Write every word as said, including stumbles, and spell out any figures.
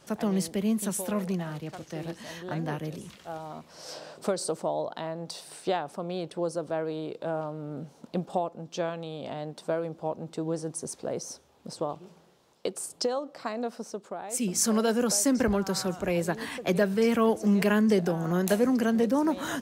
È stata un'esperienza straordinaria poter andare lì. First of all, and yeah, for me it was a very um, important journey and very important to visit this place as well. Sì, sono davvero sempre molto sorpresa, è davvero un grande dono, è davvero un grande dono